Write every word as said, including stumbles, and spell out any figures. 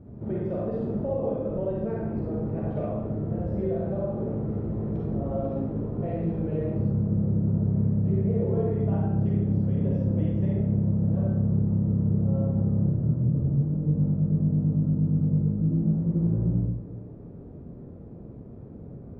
Speeds up. This will follow it, but not exactly, so I have to catch up. Let's see that coupling. Um, engine mix. So you can hear already that particular speed, that's the beating. Yeah? Um,